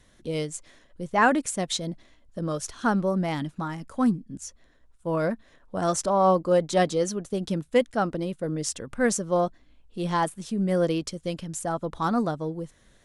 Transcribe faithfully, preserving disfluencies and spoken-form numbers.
is, without exception, the most humble man of my acquaintance. For, whilst all good judges would think him fit company for Mister Percival, he has the humility to think himself upon a level with